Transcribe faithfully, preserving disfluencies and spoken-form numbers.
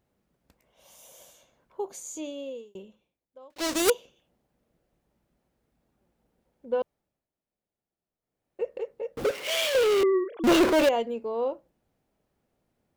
혹시 너구리? 너 너구리 아니고